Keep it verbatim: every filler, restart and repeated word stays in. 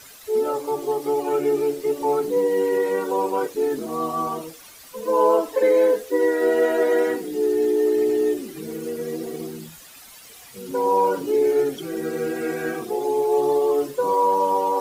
яко позволите помиловать нас во воскресенье, но не живут.